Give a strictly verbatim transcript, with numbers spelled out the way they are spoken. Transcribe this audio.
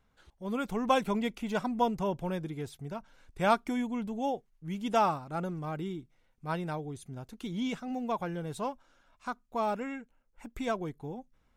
오늘의 돌발 경제 퀴즈 한 번 더 보내드리겠습니다. 대학 교육을 두고 위기다라는 말이 많이 나오고 있습니다. 특히 이 학문과 관련해서 학과를 회피하고 있고